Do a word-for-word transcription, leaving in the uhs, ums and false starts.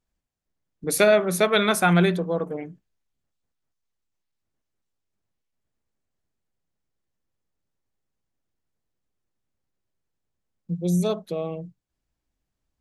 بسبب بسبب الناس عملته برضه يعني. بالظبط اه.